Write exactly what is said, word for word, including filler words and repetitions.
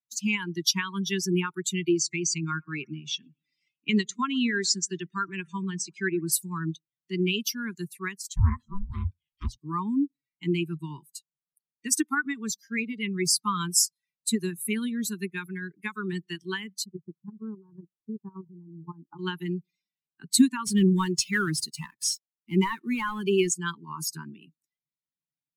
firsthand the challenges and the opportunities facing our great nation. In the twenty years since the Department of Homeland Security was formed, the nature of the threats to our homeland has grown and they've evolved. This department was created in response to the failures of the governor, government that led to the September eleventh, two thousand one terrorist attacks. And that reality is not lost on me.